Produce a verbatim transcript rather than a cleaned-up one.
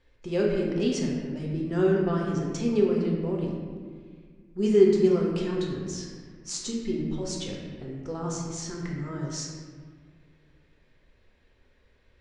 The opium eater may be known by his attenuated body, withered yellow countenance, stooping posture, and glassy sunken eyes.